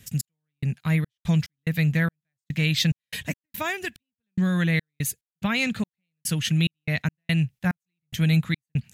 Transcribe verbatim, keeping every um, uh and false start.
in Irish Country Living, their investigation, like, found that people in rural areas buying cocaine on social media, and then that led to an increase in